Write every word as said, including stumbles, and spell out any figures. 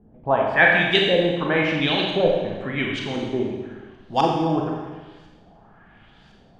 place. After you get that information, the only question for you is going to be, why deal with it?